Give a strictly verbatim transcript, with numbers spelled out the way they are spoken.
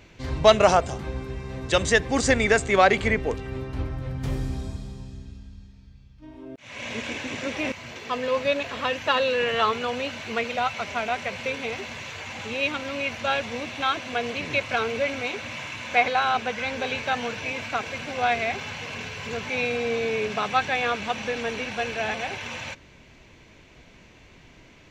बन रहा था। जमशेदपुर से नीरज तिवारी की रिपोर्ट। क्योंकि हम लोग हर साल रामनवमी महिला अखाड़ा करते हैं, ये हम लोग इस बार भूतनाथ मंदिर के प्रांगण में पहला बजरंगबली का मूर्ति स्थापित हुआ है, जो कि बाबा का यहाँ भव्य मंदिर बन रहा है।